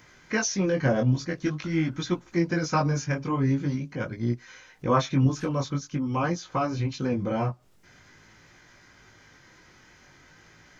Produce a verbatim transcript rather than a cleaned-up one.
Porque assim, né, cara, a música é aquilo que. Por isso que eu fiquei interessado nesse retrowave aí, cara. Que eu acho que música é uma das coisas que mais faz a gente lembrar.